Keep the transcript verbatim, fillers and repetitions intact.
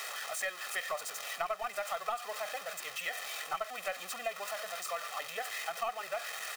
uh, cell fate processes. Number one is that fibroblast growth factor, that is F G F. Number two is that insulin-like growth factor, that is called I G F. And third one is that